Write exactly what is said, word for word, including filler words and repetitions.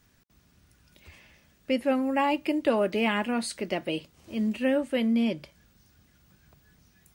Bydd fy ngwraig yn dod i aros gyda fi unrhyw funud.